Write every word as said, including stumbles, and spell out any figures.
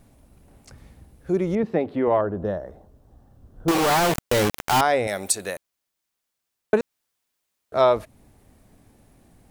Who do you think you are today? Who do I think I am today? What is of